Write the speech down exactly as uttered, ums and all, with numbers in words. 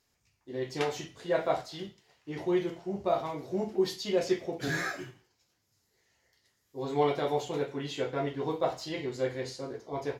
Il a été ensuite pris à partie et roué de coups par un groupe hostile à ses propos. Heureusement, l'intervention de la police lui a permis de repartir et aux agresseurs d'être interpellés.